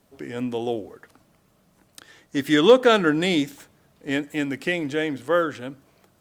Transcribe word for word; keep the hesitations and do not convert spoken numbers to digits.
in the Lord. If you look underneath in, in the King James Version,